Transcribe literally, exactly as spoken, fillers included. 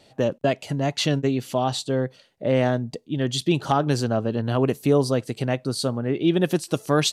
that that connection that you foster, and, you know, just being cognizant of it and how what it feels like to connect with someone, even if it's the first